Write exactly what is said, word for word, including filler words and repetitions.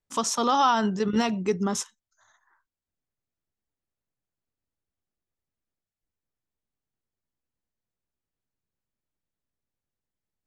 مفصلاها عند منجد مثلا.